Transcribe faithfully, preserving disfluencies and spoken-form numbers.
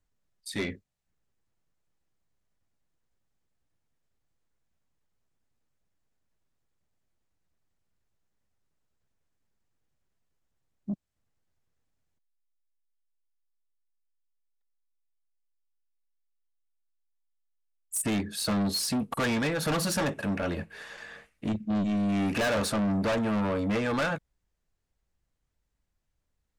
Sí, sí, son cinco años y medio, son once semestres en realidad. Y, y claro, son dos años y medio más.